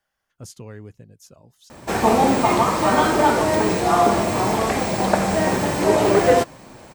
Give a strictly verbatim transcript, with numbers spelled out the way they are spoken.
a story within itself. So.